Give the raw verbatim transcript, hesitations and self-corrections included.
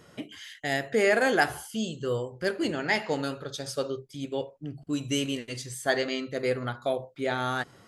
eh, per l'affido, per cui non è come un processo adottivo in cui devi necessariamente avere una coppia